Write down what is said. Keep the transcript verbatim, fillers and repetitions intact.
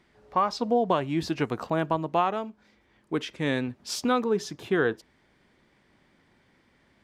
possible by usage of a clamp on the bottom, which can snugly secure it.